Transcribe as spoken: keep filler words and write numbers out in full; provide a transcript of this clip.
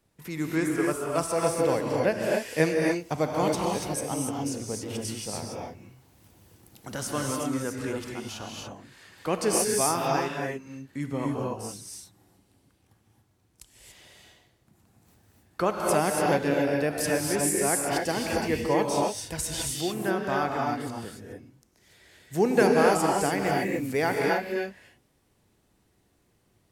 wie du bist, was, was soll das bedeuten, oder? Ähm, aber Gott hat etwas anderes über dich zu sagen. Und das wollen wir uns in dieser Predigt anschauen. Gottes Wahrheiten über uns. Gott sagt, oder der, der Psalmist sagt, ich danke dir, Gott, dass ich wunderbar gemacht bin. Wunderbar sind deine Werke,